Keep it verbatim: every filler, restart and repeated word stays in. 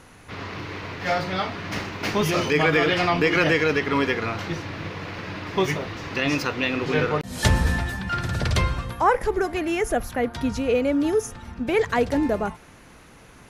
क्या इसका नाम? हो सर, देख रहे देख रहे देख रहे देख रहे देख रहे मैं देख रहा हो सर, जाएंगे साथ में आएंगे। और खबरों के लिए सब्सक्राइब कीजिए N M news, bell icon दबा।